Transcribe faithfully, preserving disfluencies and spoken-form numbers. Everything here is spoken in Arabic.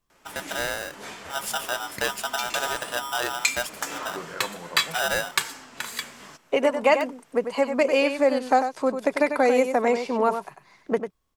ايه ده بجد؟ بتحب ايه في الفاست فود؟ فكرة كويسة، ماشي موافقة. بت...